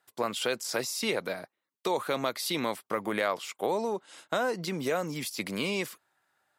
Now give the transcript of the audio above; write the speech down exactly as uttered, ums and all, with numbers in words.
в планшет соседа. Тоха Максимов прогулял школу, а Демьян Евстигнеев